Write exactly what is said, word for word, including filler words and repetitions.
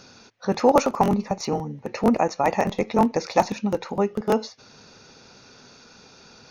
Rhetorische Kommunikation betont als Weiterentwicklung des klassischen Rhetorikbegriffs